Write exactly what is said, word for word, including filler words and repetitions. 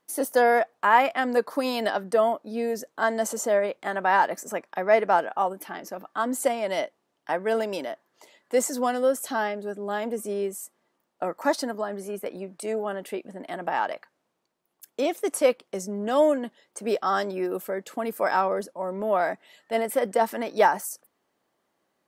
Sister, I am the queen of don't use unnecessary antibiotics. It's like I write about it all the time. So if I'm saying it, I really mean it. This is one of those times with Lyme disease or question of Lyme disease that you do want to treat with an antibiotic. If the tick is known to be on you for twenty-four hours or more, then it's a definite yes.